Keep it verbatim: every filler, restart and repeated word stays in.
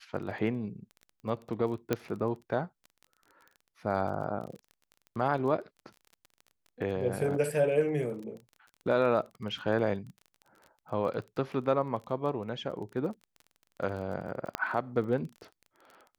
فلاحين نطوا جابوا الطفل ده وبتاع. فمع الوقت ده الفيلم آه، ده خيال علمي ولا؟ لا لا لا مش خيال علمي. هو الطفل ده لما كبر ونشأ وكده آه، حب بنت